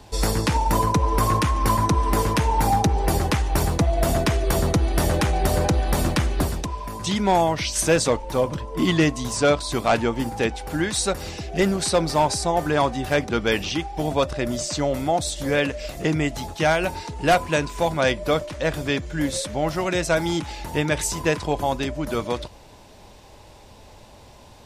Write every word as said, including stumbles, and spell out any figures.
Dimanche seize octobre, il est dix heures sur Radio Vintage Plus et nous sommes ensemble et en direct de Belgique pour votre émission mensuelle et médicale, La Pleine Forme avec Doc Hervé Plus. Bonjour les amis et merci d'être au rendez-vous de votre